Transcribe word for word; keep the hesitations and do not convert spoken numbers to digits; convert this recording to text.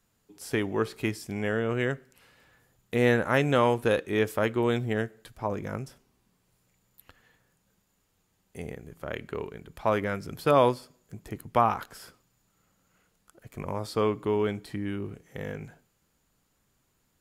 say worst case scenario here. And I know that if I go in here to polygons, and if I go into polygons themselves and take a box, I can also go into and